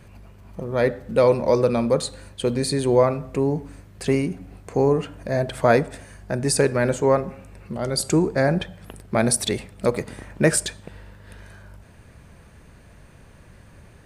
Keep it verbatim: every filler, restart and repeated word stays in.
write down all the numbers. So this is one, two, three, four and five, and this side minus one, minus two and minus three. Okay, next